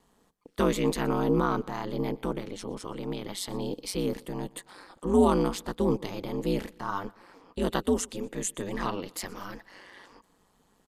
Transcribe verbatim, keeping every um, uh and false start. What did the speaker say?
Toisin sanoen maanpäällinen todellisuus oli mielessäni siirtynyt luonnosta tunteiden virtaan, jota tuskin pystyin hallitsemaan.